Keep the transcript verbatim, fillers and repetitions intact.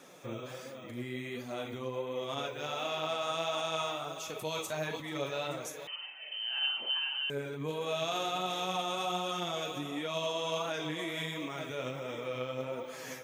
بی حد و عدد شفا ته پیاله است بود یا علی مدد